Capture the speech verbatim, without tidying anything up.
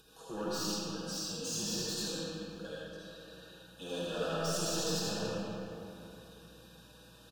chord sequence in C six tune, right? And uh, C six is kind of